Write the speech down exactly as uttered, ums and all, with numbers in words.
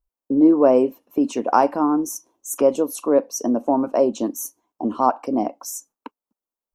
New Wave featured icons, scheduled scripts in the form of agents, and hot connects.